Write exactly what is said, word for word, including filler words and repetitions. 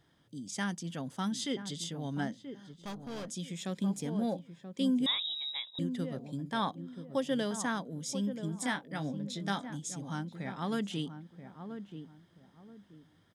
以下几种方式支持我们，包括继续收听节目、订阅 YouTube 频道，或是留下五星评价，让我们知道你喜欢 Queerology。